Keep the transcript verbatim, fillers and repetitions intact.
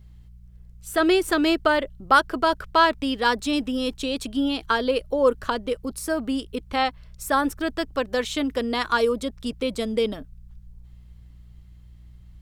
समें समें पर बक्ख बक्ख भारती राज्यें दियें चेचगियें आह्‌ले होर खाद्य उत्सव बी इत्थै सांस्कृतक प्रदर्शन कन्नै आयोजत कीते जंदे न।